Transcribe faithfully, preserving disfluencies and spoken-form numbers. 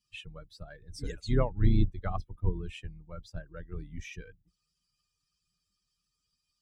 website. And so yes. if you don't read the Gospel Coalition website regularly, you should.